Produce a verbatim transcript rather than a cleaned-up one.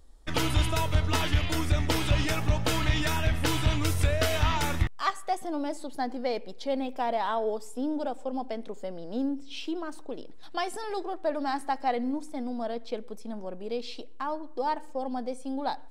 Astea se numesc substantive epicene care au o singură formă pentru feminin și masculin. Mai sunt lucruri pe lumea asta care nu se numără cel puțin în vorbire și au doar formă de singular.